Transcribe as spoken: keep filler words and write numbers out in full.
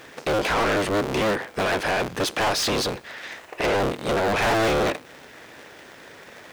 encounters with deer that I've had this past season. And, you know, having